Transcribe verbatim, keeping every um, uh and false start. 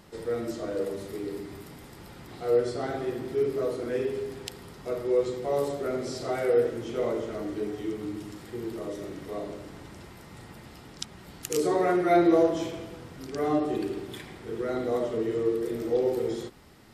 the friends I was with. I resigned in two thousand eight, but was past Grand Sire in charge until June two thousand twelve. The Sovereign Grand Lodge granted the Grand Lodge of Europe in August